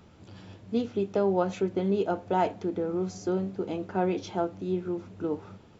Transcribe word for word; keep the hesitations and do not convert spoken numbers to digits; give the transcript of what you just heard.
leaf litter was routinely applied to the roof zone to encourage healthy roof growth